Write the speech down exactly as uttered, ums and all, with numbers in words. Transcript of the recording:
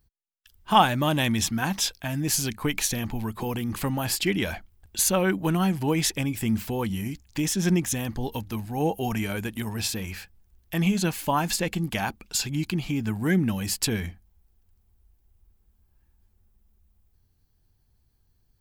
Hi, my name is Matt, and this is a quick sample recording from my studio. So when I voice anything for you, this is an example of the raw audio that you'll receive. And here's a five second gap so you can hear the room noise too.